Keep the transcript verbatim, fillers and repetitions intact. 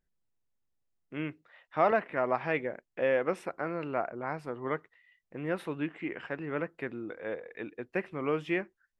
امم هقولك على حاجة، آه، بس أنا اللي اللي عايز أقوله لك إن يا صديقي خلي بالك ال- آه، ال- التكنولوجيا